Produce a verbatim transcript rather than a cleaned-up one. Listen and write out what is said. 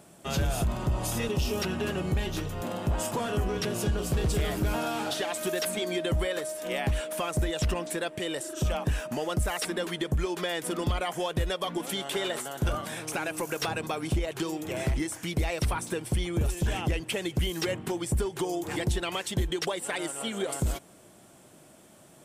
City shorter than a midget. Squad of realest and no snitching. Yeah. Shouts to the team, you the realest. Yeah. Fans they are strong to the pillars. Sure. More one side that we the blue man, so no matter what they never go feel killers. No, no, no. Started from the bottom, but we here though. Yeah. Yeah, speedy, I am fast and furious. Yeah, yeah, I'm Kenny Green, Red Bull, we still go. Yeah, China matching the white side is serious.